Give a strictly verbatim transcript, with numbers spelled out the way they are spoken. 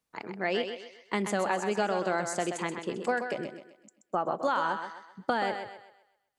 right? And so as we got older, our study time became work and blah, blah, blah. But